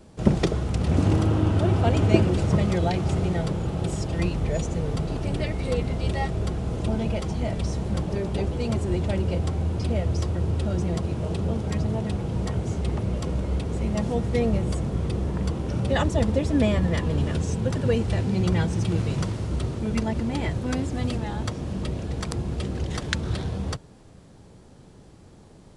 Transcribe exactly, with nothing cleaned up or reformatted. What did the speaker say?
What a funny thing to spend your life sitting on the street dressed in... Do you think they're paid to do that? Well, they get tips. Their, their thing is that they try to get tips for posing with people. Oh, there's another Mickey Mouse. See, their whole thing is... You know, I'm sorry, but there's a man in that Minnie Mouse. Look at the way that Minnie Mouse is moving. Moving like a man. Where is Minnie Mouse?